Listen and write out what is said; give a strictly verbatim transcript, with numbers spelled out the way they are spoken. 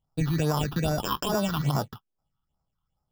Is it a lie today? I don't want to help.